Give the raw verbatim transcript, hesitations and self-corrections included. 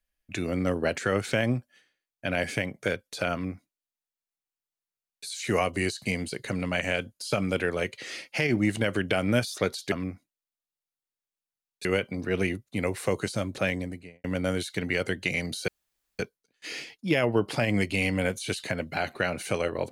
doing the retro thing. And I think that um, there's a few obvious schemes that come to my head. Some that are like, hey, we've never done this. Let's do, um, do it and really, you know, focus on playing in the game. And then there's going to be other games that, that, yeah, we're playing the game and it's just kind of background filler while